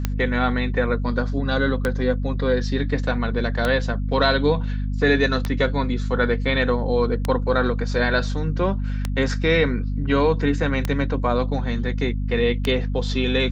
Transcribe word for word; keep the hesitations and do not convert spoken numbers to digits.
que nuevamente recontra funable lo que estoy a punto de decir, que está mal de la cabeza. Por algo se le diagnostica con disforia de género o de corporal, lo que sea. El asunto es que yo tristemente me he topado con gente que cree que es posible